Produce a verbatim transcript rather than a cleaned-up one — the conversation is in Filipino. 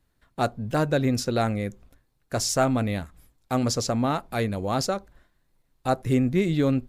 at dadalhin sa langit kasama niya. Ang masasama ay nawasak at hindi iyon